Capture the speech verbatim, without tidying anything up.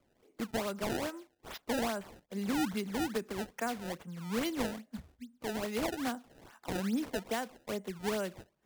и полагаем, что раз люди любят высказывать мнение, то, наверное, они хотят это делать